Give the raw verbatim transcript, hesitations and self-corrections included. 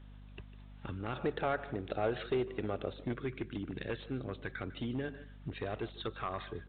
Am Nachmittag nimmt Alfred immer das übrig gebliebene Essen aus der Kantine und fährt es zur Tafel.